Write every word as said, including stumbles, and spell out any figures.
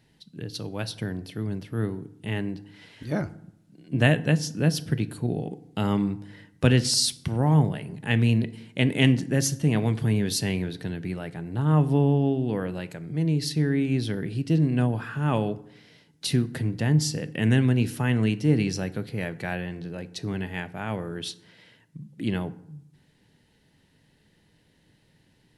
it's a Western through and through, and yeah, that that's that's pretty cool. Um, but it's sprawling. I mean, and and that's the thing. At one point, he was saying it was going to be like a novel or like a mini series, or he didn't know how to condense it. And then when he finally did, he's like, okay, I've got it into like two and a half hours. You know.